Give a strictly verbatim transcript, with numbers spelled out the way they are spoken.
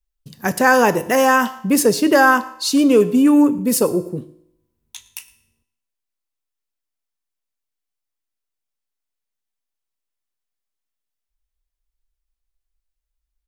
A tara da ɗaya bisa shida shi ne biyu bisa uku.